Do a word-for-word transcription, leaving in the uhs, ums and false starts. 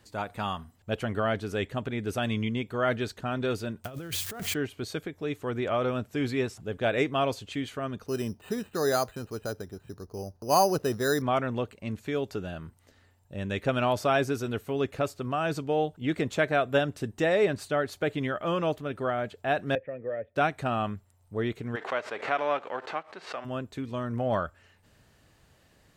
dot com. Metron Garage is a company designing unique garages, condos, and other structures specifically for the auto enthusiast. They've got eight models to choose from, including two-story options, which I think is super cool, all with a very modern look and feel to them. And they come in all sizes, and they're fully customizable. You can check out them today and start speccing your own ultimate garage at Metron Garage dot com, where you can request a catalog or talk to someone to learn more.